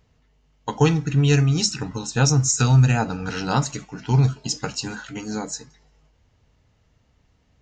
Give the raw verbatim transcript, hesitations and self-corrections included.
Покойный премьер-министр был связан с целым рядом гражданских, культурных и спортивных организаций.